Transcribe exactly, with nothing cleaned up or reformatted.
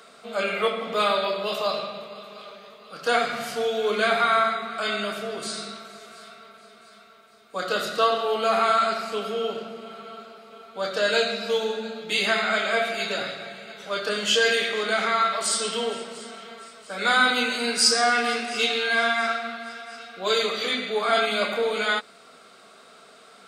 العقبى والظفر وتهفو لها النفوس وتفتر لها الثغور وتلذ بها الأفئدة وتنشرح لها الصدور، فما من إنسان إلا ويحب أن يكون